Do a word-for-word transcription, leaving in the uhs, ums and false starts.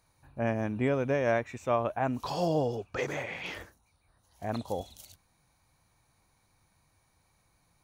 And the other day I actually saw Adam Cole, baby. Adam Cole.